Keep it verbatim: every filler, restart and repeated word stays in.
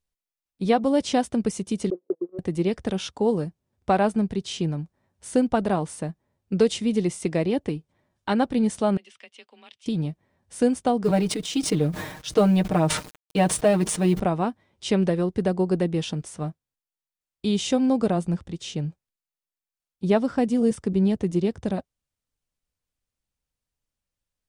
Я была частым посетителем кабинета директора школы по разным причинам. Сын подрался, дочь видели с сигаретой, она принесла на дискотеку мартини. Сын стал говорить учителю, что он не прав, и отстаивать свои права, чем довел педагога до бешенства. И еще много разных причин. Я выходила из кабинета директора